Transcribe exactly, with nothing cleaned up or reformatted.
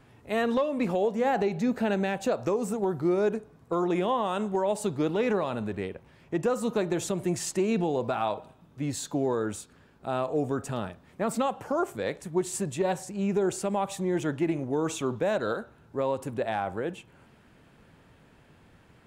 And lo and behold, yeah, they do kind of match up. Those that were good early on were also good later on in the data. It does look like there's something stable about these scores uh, over time. Now, it's not perfect, which suggests either some auctioneers are getting worse or better relative to average,